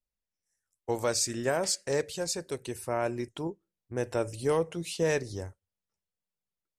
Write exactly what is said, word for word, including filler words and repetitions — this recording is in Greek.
Ο Βασιλιάς έπιασε το κεφάλι του με τα δυο του χέρια.